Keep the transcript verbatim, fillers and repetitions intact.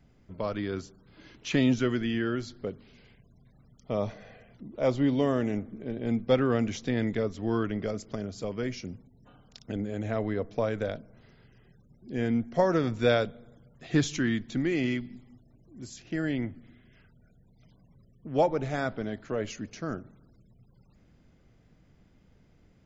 The body has changed over the years, but uh, as we learn and, and better understand God's Word and God's plan of salvation and, and how we apply that. And part of that history, to me, is hearing what would happen at Christ's return.